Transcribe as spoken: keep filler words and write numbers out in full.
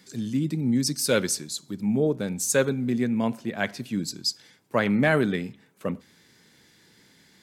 leading music services with more than seven million monthly active users, primarily from